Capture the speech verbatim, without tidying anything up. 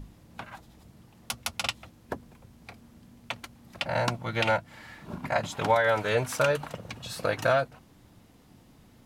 And we're gonna catch the wire on the inside, just like that.